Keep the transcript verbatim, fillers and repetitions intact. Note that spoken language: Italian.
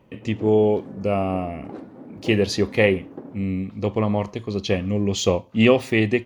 tipo da chiedersi, ok, mh, dopo la morte cosa c'è? Non lo so. Io ho fede